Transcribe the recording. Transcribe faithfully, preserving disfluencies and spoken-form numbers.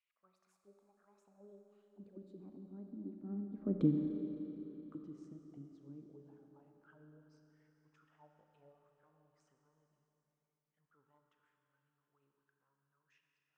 Of course, to speak in a caressing way into which you have invited me from before dinner. But to set things right with her by a kindness which would have the air of family serenity and prevent her from running away with wrong notions